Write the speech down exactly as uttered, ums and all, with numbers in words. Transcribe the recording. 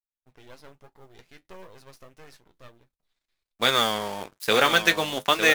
aunque ya sea un poco viejito, es bastante disfrutable. Bueno, seguramente bueno, como fan segura...